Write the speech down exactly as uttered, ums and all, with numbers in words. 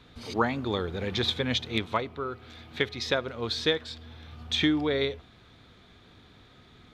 Wrangler that I just finished a Viper fifty-seven oh six two-way